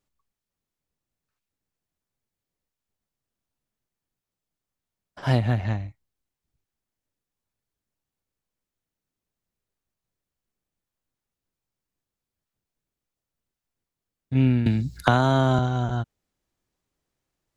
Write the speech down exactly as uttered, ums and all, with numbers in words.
はいはいはい。うん。ああ。